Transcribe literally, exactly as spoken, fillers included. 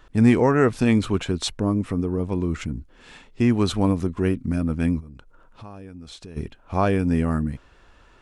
In the order of things which had sprung from the Revolution, he was one of the great men of England, high in the state, high in the army.